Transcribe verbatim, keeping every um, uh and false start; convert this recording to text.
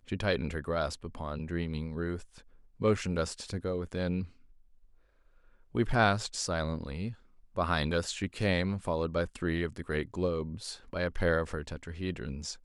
She tightened her grasp upon dreaming Ruth, motioned us to go within. We passed silently. Behind us she came, followed by three of the great globes, by a pair of her tetrahedrons.